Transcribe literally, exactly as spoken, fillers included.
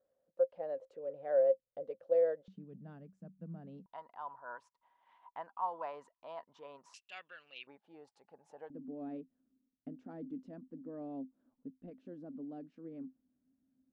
for Kenneth to inherit and declared she would not accept the money and Elmhurst, and always Aunt Jane stubbornly refused to consider the boy and tried to tempt the girl with pictures of the luxury and